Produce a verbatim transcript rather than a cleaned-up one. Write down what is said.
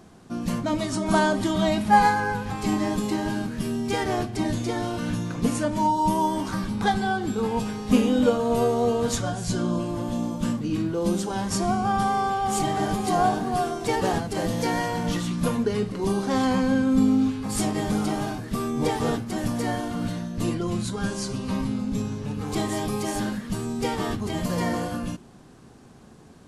Dans maison ma tour Eiffel, quand mes amours prennent l'eau, l'île aux oiseaux, l'île aux oiseaux, je suis tombé pour elle, l'île aux oiseaux.